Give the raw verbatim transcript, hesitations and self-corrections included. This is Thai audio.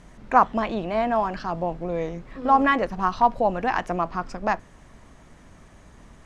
กลับมาอีกแน่นอนค่ะบอกเลยรอบหน้าเดี๋ยวจะพาครอบครัวมาด้วยอาจจะมาพักสักแบบ